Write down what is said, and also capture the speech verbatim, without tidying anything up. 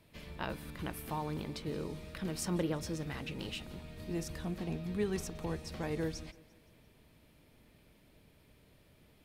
of kind of falling into kind of somebody else's imagination. This company really supports writers.